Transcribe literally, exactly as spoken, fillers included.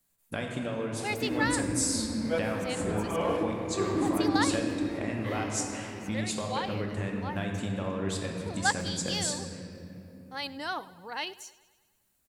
nineteen dollars and fifty-one cents, down four point zero five percent. And last, Uniswap at number ten, nineteen dollars and fifty-seven cents. I know, right?